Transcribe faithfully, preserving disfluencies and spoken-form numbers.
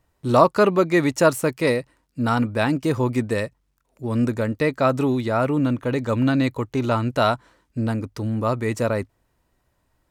Locker ಬಗ್ಗೆ ವಿಚಾರ್ಸಕ್ಕೆ ನಾನ್ ಬ್ಯಾಂಕ್ಗೆ ಹೋಗಿದ್ದೆ, ಒಂದ್ ಗಂಟೆ ಕಾದ್ರೂ ಯಾರೂ ನನ್ ಕಡೆ ಗಮ್ನನೇ ಕೊಟ್ಟಿಲ್ಲ ಅಂತ ನಂಗ್ ತುಂಬಾ ಬೇಜಾರಾಯ್ತು.